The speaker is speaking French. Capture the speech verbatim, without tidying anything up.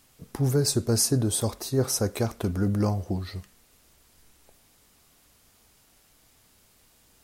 pouvait se passer de sortir sa carte bleu-blanc-rouge.